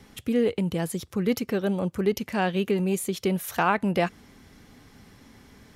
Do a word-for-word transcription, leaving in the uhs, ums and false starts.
Spiel, in der sich Politikerinnen und Politiker regelmäßig den Fragen der